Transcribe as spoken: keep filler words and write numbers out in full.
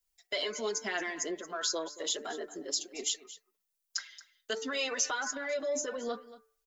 that influence patterns in demersal fish abundance and distribution. The three response variables that we look